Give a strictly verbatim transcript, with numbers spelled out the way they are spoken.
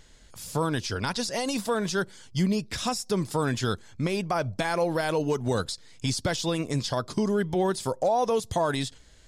furniture, not just any furniture, unique custom furniture made by Battle Rattle Woodworks. He's specializing in charcuterie boards for all those parties